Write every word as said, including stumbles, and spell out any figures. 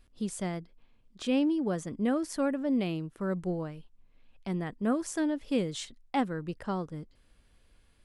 he said Jamie wasn't no sort of a name for a boy, and that no son of his should ever be called it.